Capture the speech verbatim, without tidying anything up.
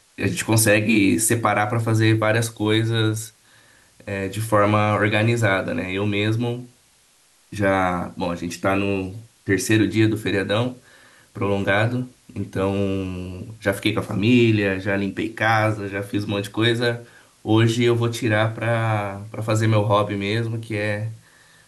A gente consegue separar para fazer várias coisas é, de forma organizada, né? Eu mesmo já, bom, a gente está no terceiro dia do feriadão prolongado, então já fiquei com a família, já limpei casa, já fiz um monte de coisa. Hoje eu vou tirar para para fazer meu hobby mesmo, que é